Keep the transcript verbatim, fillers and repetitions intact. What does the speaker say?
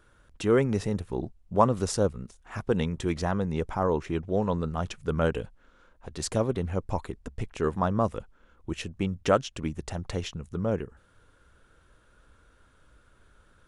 During this interval, one of the servants, happening to examine the apparel she had worn on the night of the murder, had discovered in her pocket the picture of my mother, which had been judged to be the temptation of the murderer.